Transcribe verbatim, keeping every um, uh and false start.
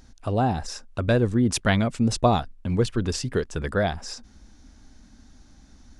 Alas, a bed of reeds sprang up from the spot and whispered the secret to the grass.